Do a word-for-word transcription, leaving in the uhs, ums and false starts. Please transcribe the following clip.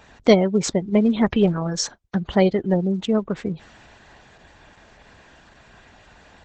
There we spent many happy hours and played at learning geography.